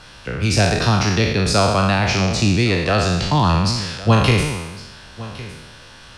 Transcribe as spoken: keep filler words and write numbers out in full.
He's had to contradict himself on national T V a dozen times when confused.